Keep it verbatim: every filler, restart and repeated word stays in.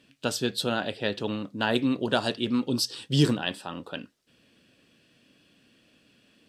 dass wir zu einer Erkältung neigen oder halt eben uns Viren einfangen können.